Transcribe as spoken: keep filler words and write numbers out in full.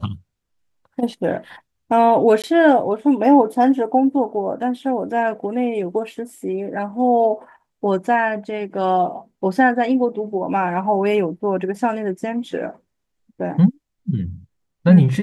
确实，嗯、我是我是没有全职工作过，但是我在国内有过实习，然后我在这个我现在在英国读博嘛，然后我也有做这个校内的兼职，对，嗯嗯，那你嗯。之